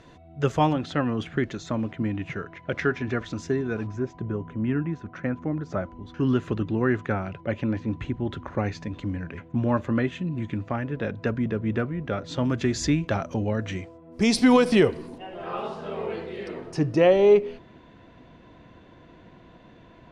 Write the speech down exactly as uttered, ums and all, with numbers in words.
The following sermon was preached at Soma Community Church, a church in Jefferson City that exists to build communities of transformed disciples who live for the glory of God by connecting people to Christ in community. For more information, you can find it at w w w dot soma j c dot org. Peace be with you. And also with you. Today,